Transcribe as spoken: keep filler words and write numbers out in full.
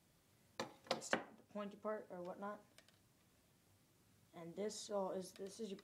the pointy part or whatnot. And this so is this is your